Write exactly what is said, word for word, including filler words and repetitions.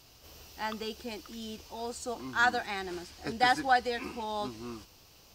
and they can eat also mm-hmm. other animals, and that's why they're called mm-hmm.